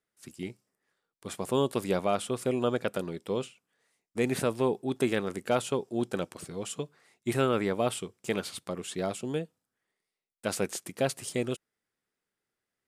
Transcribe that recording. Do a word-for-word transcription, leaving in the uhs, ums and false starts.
Προσπαθώ να το διαβάσω, θέλω να είμαι κατανοητός. Δεν ήρθα εδώ ούτε για να δικάσω ούτε να αποθεώσω. Ήρθα να διαβάσω και να σας παρουσιάσουμε τα στατιστικά στοιχεία ενός